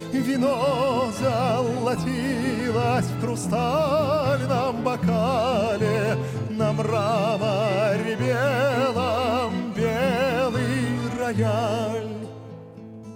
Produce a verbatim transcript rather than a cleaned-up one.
Вино золотилось в хрустальном бокале, на мраморе белом белый рояль.